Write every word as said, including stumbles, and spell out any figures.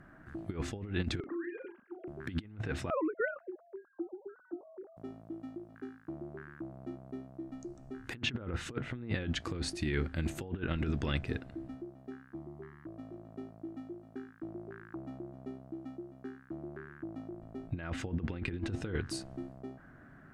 We will fold it into a burrito. Begin with it flat on the ground. Pinch about a foot from the edge close to you and fold it under the blanket. Now fold the blanket into thirds.